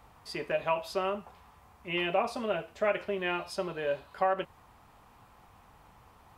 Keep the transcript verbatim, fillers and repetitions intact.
See if that helps some. And also I'm going to try to clean out some of the carbon